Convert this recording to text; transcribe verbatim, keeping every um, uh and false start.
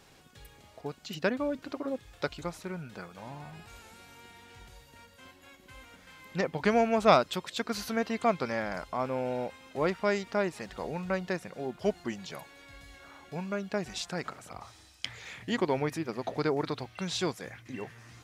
こっち左側行ったところだった気がするんだよな。ね、ポケモンもさ、ちょくちょく進めていかんとね、あのー、Wi-Fi 対戦とかオンライン対戦、お、ホップいいんじゃん。オンライン対戦したいからさ。いいこと思いついたぞ。ここで俺と特訓しようぜ。いいよ。